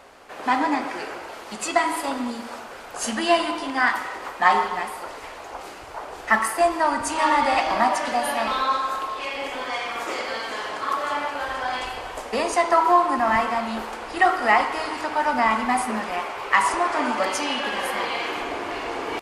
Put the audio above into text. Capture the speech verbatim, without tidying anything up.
まもなくいちばん線に渋谷行きが参ります。白線の内側でお待ちください。電車とホームの間に広く空いているところがありますので、足元にご注意ください。